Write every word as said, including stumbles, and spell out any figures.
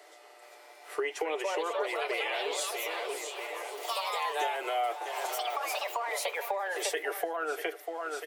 For each one of the short wave bands, then uh, set your four hundred fifty.